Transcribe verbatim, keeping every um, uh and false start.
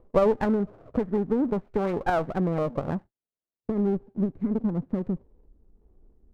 Well, I mean, because we read the story of America, and we, we tend to kind of focus